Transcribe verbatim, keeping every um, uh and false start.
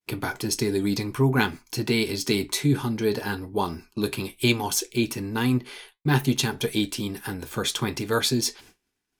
Welcome back to this daily reading program. Today is day two hundred and one, looking at Amos eight and nine, Matthew chapter eighteen and the first twenty verses,